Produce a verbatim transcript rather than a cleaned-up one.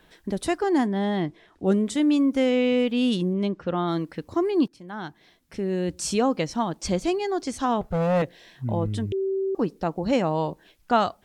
근데 최근에는 원주민들이 있는 그런 그 커뮤니티나 그 지역에서 재생에너지 사업을 음. 어, 좀 하고 있다고 해요. 그러니까